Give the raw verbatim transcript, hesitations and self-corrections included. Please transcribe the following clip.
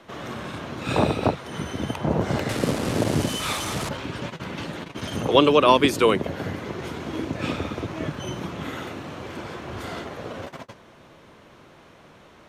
I wonder what Arby's doing.